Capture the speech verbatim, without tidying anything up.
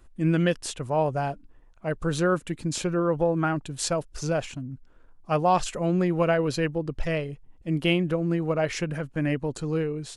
In the midst of all that, I preserved a considerable amount of self-possession. I lost only what I was able to pay, and gained only what I should have been able to lose.